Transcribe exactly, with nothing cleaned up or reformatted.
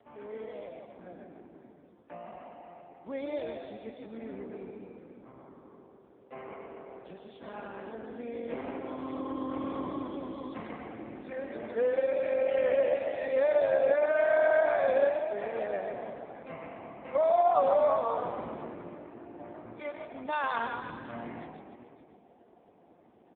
Will she get through? Just try to live. Oh, it's not.